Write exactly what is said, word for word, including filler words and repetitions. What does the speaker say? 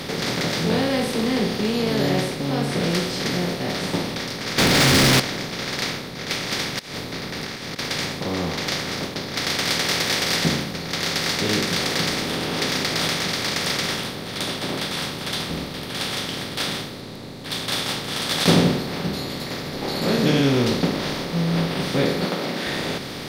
웰에스는 브이엘에스 플러스 에이치엘에스. 어. 이. 왜?